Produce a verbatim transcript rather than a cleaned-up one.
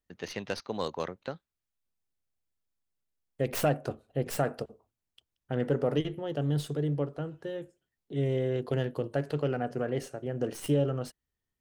te sientas cómodo, ¿correcto? Exacto, exacto. A mi propio ritmo y también súper importante eh, con el contacto con la naturaleza, viendo el cielo, no sé.